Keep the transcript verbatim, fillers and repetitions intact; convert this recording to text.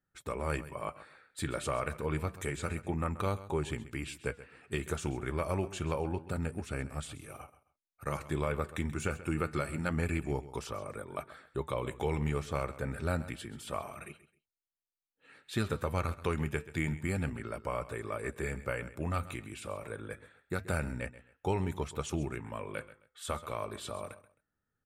laivaa, sillä saaret olivat keisarikunnan kaakkoisin piste, eikä suurilla aluksilla ollut tänne usein asiaa. Rahtilaivatkin pysähtyivät lähinnä Merivuokkosaarella, joka oli Kolmiosaarten läntisin saari. Sieltä tavarat toimitettiin pienemmillä paateilla eteenpäin Punakivisaarelle ja tänne kolmikosta suurimmalle Sakaalisaarelle.